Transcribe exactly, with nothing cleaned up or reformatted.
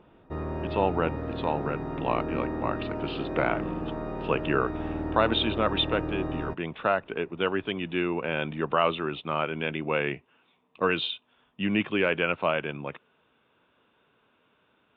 It's all red. It's all red block, like marks. Like this is bad. It's like your privacy is not respected. You're being tracked with everything you do, and your browser is not in any way, or is uniquely identified in like